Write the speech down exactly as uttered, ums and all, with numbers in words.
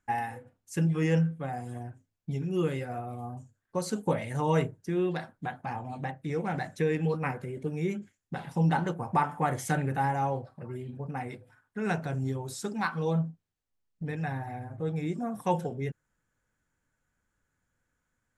là sinh viên và những người ờ, có sức khỏe thôi, chứ bạn bạn bảo mà bạn yếu mà bạn chơi môn này thì tôi nghĩ bạn không đánh được quả banh qua được sân người ta đâu, bởi vì môn này rất là cần nhiều sức mạnh luôn, nên là tôi nghĩ nó không phổ biến.